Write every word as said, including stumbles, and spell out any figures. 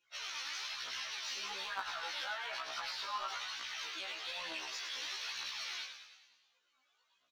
Меня Рузаева, поселок Евгеньевский.